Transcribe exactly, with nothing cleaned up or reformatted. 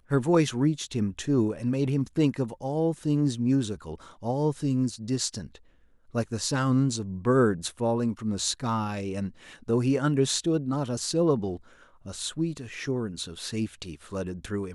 Her voice reached him, too, and made him think of all things musical, all things distant, like the sounds of birds falling from the sky, and, though he understood not a syllable, a sweet assurance of safety flooded through him.